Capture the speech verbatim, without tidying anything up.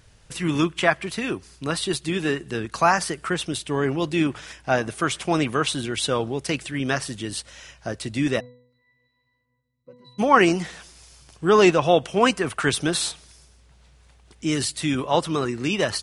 through Luke chapter two. Let's just do the, the classic Christmas story, and we'll do uh, the first twenty verses or so. We'll take three messages uh, to do that. But this morning, really the whole point of Christmas is to ultimately lead us